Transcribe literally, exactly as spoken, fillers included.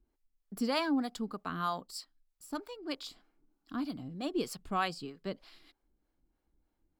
Today I want to talk about something which, I don't know, maybe it surprised you, but